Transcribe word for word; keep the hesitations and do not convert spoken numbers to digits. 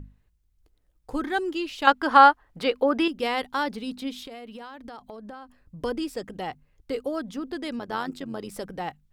खुर्रम गी शक्क हा जे ओह्‌दी गैर हाजरी च शहरयार दा औह्‌दा बधी सकदा ऐ ते ओह् जुद्ध दे मैदान च मरी सकदा ऐ।